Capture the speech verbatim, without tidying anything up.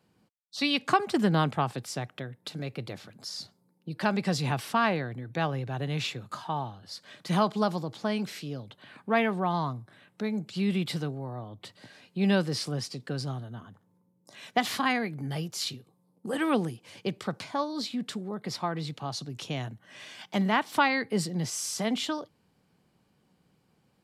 So you come to the nonprofit sector to make a difference. You come because you have fire in your belly about an issue, a cause, to help level the playing field, right or wrong, bring beauty to the world. You know this list, it goes on and on. That fire ignites you. Literally, it propels you to work as hard as you possibly can. And that fire is an essential